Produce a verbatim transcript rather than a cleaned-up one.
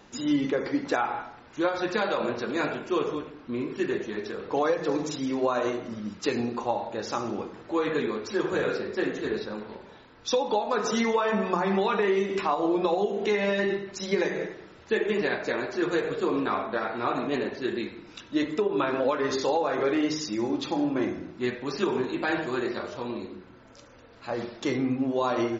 智嘅抉擇，主要是教導我們怎麼樣去做出明智的抉擇，過一種智慧而正確嘅生活，過一個有智慧而且正確嘅生活。所講嘅智慧唔係我哋頭腦嘅智力，即係邊講講嘅智慧，不是我們腦的腦裡面的智力，亦都唔係我哋所謂嗰啲小聰明，也不是我們一般所謂的小聰明，係敬畏